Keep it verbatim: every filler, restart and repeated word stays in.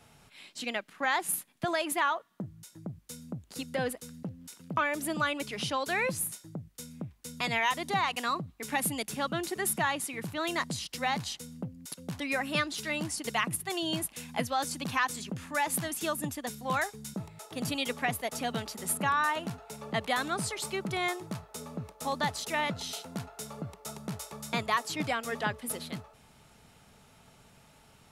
So you're gonna press the legs out. Keep those arms in line with your shoulders. And they're at a diagonal. You're pressing the tailbone to the sky, so you're feeling that stretch through your hamstrings, through the backs of the knees, as well as to the calves as you press those heels into the floor. Continue to press that tailbone to the sky. Abdominals are scooped in. Hold that stretch. And that's your downward dog position.